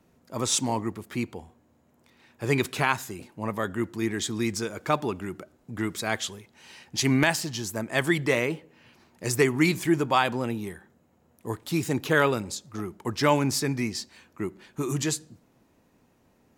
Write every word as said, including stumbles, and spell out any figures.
of a small group of people. I think of Kathy, one of our group leaders who leads a, a couple of group, groups actually, and she messages them every day as they read through the Bible in a year. Or Keith and Carolyn's group, or Joe and Cindy's group, who, who just